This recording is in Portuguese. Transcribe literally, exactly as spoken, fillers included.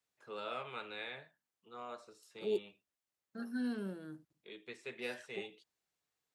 Reclama, né. Nossa, O sim. Uhum. Eu percebi, O assim, que